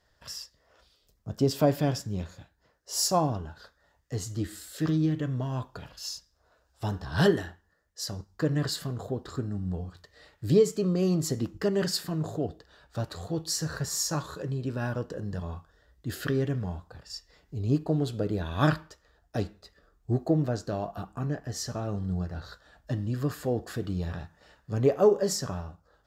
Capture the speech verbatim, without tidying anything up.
Matteus vyf vers nege, salig is die vredemakers, want hulle sal kinders van God genoem word. Wie is die mense, die kinders van God, wat God se gesag in hierdie wêreld indra? Die vredemakers. En hier kom ons by die hart uit. Hoekom was daar 'n ander Israel nodig? 'n nuwe volk vir die Here? Want die ou Israel